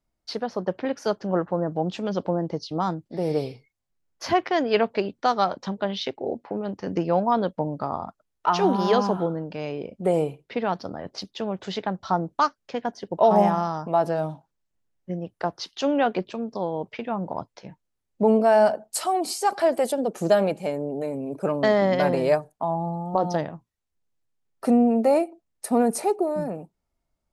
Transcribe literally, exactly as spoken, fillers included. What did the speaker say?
집에서 넷플릭스 같은 걸 보면 멈추면서 보면 되지만, 네네. 책은 이렇게 읽다가 잠깐 쉬고 보면 되는데, 영화는 뭔가 쭉 이어서 아, 보는 게 네. 필요하잖아요. 집중을 두 시간 반 빡 해가지고 어, 봐야 맞아요. 되니까 집중력이 좀 더 필요한 것 같아요. 뭔가 처음 시작할 때 좀 더 부담이 되는 예, 그런 예, 말이에요. 어, 맞아요. 근데 저는 음, 책은